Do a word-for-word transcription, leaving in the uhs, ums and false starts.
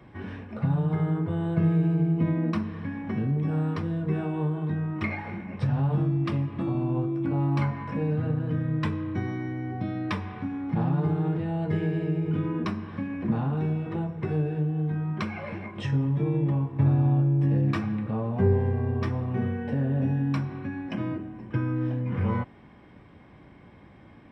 가만히 눈 감으면 잡힐 것 같은 아련히 마음 아픈 추억 같은 것들